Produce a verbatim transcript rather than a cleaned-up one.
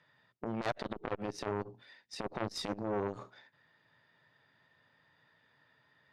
um método para ver se eu, se eu consigo